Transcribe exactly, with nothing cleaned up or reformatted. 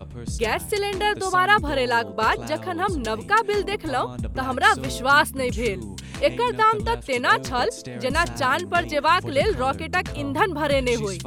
Gas cylinder दोबारा भरेलाक बाद जखन हम नवका बिल देखलहुँ तऽ हमरा विश्वास नहि भेल। एकर दाम तँ तेना छल जेना चान पर जेबाक लेल रॉकेटक ईंधन भरेने होइ!